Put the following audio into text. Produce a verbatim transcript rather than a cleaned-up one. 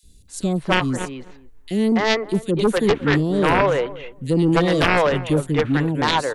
Socrates. And, and if a different, if a different knowledge, knowledge than a knowledge, knowledge of different, different matters,